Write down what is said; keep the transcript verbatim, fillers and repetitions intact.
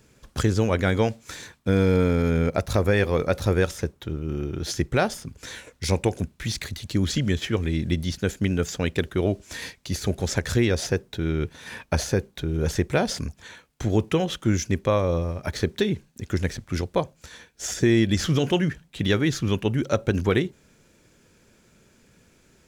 présents à Guingamp euh, à travers, à travers cette, euh, ces places. J'entends qu'on puisse critiquer aussi, bien sûr, les, les dix-neuf mille neuf cents et quelques euros qui sont consacrés à, cette, euh, à, cette, euh, à ces places. Pour autant, ce que je n'ai pas accepté, et que je n'accepte toujours pas, c'est les sous-entendus qu'il y avait, sous-entendus à peine voilés,